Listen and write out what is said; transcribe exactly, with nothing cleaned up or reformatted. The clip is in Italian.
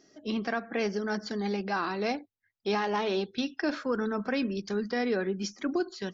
Intraprese un'azione legale e alla Epic furono proibite ulteriori distribuzioni